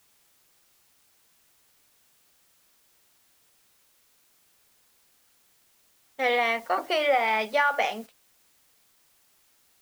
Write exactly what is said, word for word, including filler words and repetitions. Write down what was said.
Vậy là có khi là do bạn